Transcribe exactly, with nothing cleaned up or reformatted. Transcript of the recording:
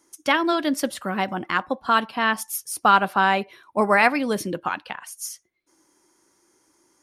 Download and subscribe on Apple Podcasts, Spotify, or wherever you listen to podcasts.